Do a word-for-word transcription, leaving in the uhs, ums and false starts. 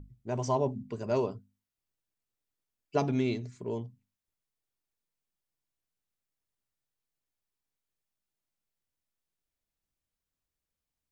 لعبه صعبه بغباوه. تلعب بمين فرون؟